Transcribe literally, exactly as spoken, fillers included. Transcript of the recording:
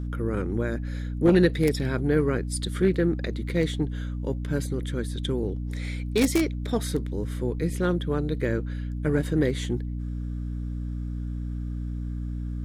Quran, where women appear to have no rights to freedom, education or personal choice at all. Is it possible for Islam to undergo a reformation